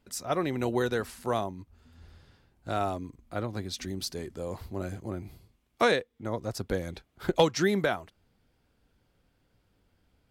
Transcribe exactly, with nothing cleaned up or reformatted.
It's, I don't even know where they're from. Um, I don't think it's Dream State though. When I when I, oh yeah, no, that's a band. Oh, Dreambound.